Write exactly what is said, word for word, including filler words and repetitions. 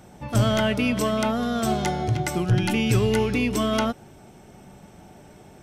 ആടിവാ തുള്ളിയോടിവാ